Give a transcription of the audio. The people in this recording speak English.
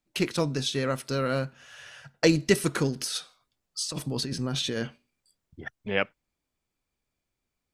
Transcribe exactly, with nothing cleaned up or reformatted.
kicked on this year after uh, a difficult sophomore season last year. Yeah. Yep.